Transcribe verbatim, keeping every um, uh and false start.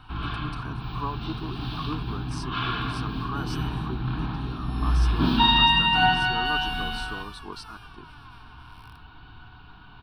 It would have brought little improvement simply to suppress the free media as long as that physiological source was active.